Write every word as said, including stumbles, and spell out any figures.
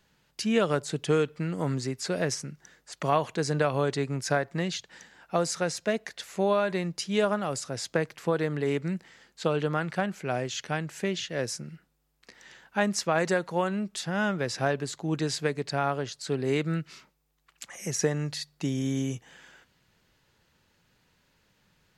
Tiere zu töten, um sie zu essen. Es braucht es in der heutigen Zeit nicht. Aus Respekt vor den Tieren, aus Respekt vor dem Leben, sollte man kein Fleisch, kein Fisch essen. Ein zweiter Grund, weshalb es gut ist, vegetarisch zu leben, sind die